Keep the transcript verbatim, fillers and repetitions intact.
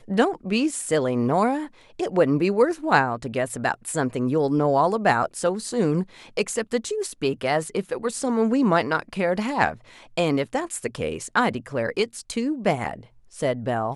Don't be silly, Nora. It wouldn't be worthwhile to guess about something you'll know all about so soon, except that you speak as if it were someone we might not care to have. And if that's the case, I declare it's too bad," said Belle.